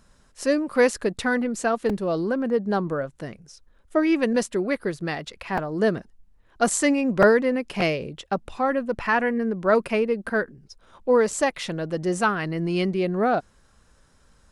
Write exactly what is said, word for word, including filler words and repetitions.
Soon Chris could turn himself into a limited number of things, for even Mister Wicker's magic had a limit. A singing bird in a cage, a part of the pattern in the brocaded curtains, or a section of the design in the Indian rug.